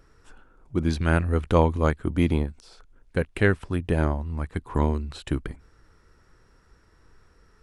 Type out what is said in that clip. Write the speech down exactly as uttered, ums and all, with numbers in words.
with his manner of dog-like obedience, got carefully down like a crone stooping.